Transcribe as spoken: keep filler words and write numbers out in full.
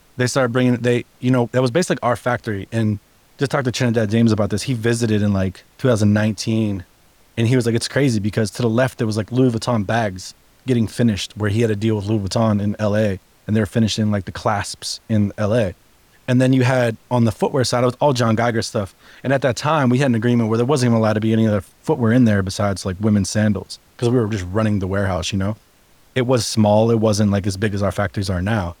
they started bringing, they, you know, that was basically our factory. And just talked to Trinidad James about this. He visited in like two thousand nineteen and he was like, it's crazy because to the left, there was like Louis Vuitton bags getting finished where he had a deal with Louis Vuitton in L A and they're finishing like the clasps in L A. And then you had on the footwear side, it was all John Geiger stuff. And at that time we had an agreement where there wasn't even allowed to be any other footwear in there besides like women's sandals because we were just running the warehouse, you know? It was small. It wasn't like as big as our factories are now.